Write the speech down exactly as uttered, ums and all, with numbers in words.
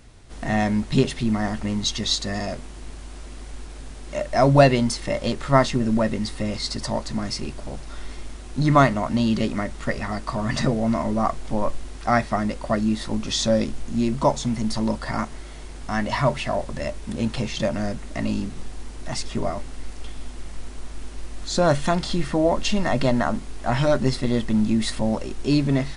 Um, P H P MyAdmin is just uh, a web interface. It provides you with a web interface to talk to MySQL. You might not need it, you might be pretty hardcore and don't want all that, but I find it quite useful just so you've got something to look at and it helps you out a bit in case you don't know any S Q L. So thank you for watching. Again, I, I hope this video has been useful. Even if